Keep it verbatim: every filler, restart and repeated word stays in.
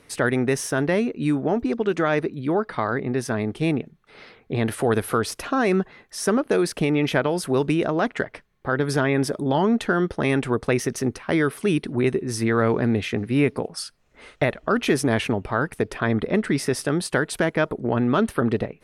Starting this Sunday, you won't be able to drive your car into Zion Canyon. And for the first time, some of those Canyon shuttles will be electric, part of Zion's long-term plan to replace its entire fleet with zero-emission vehicles. At Arches National Park, the timed entry system starts back up one month from today,